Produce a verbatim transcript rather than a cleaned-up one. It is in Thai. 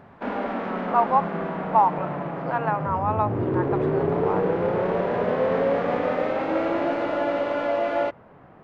เราก็บอกเพื่อนแล้วนะว่าเรามีนัดกับเธอแต่ว่า